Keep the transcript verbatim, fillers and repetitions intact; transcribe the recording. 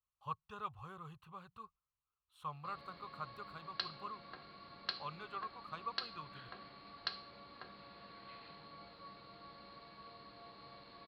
ହତ୍ୟାର ଭୟ ରହିଥିବା ହେତୁ ସମ୍ରାଟ ତାଙ୍କ ଖାଦ୍ୟ ଖାଇବା ପୂର୍ବରୁ ଅନ୍ୟ ଜଣକୁ ଖାଇବା ପାଇଁ ଦେଉଥିଲେ।